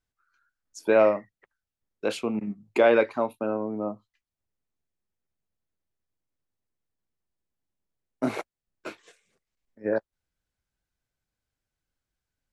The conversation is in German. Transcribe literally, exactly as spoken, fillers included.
Das wäre wär schon ein geiler Kampf, meiner Meinung nach. Ja.